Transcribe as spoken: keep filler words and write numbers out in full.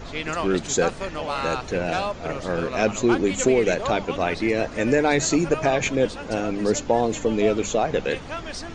groups that, that uh, are absolutely for that type of idea. And then I see the passionate um, response from the other side of it.